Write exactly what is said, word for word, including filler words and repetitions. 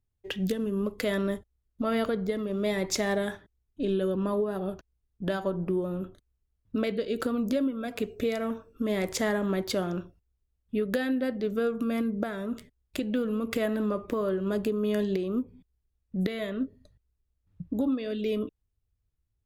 jami mukene ma weko jami me acata i lobo ma woko doko dwong. Medo i kom jami ma kipito me acata macon. Uganda Development Bank ki dul mukene mapol ma gimiyo lim, den gumiyo lim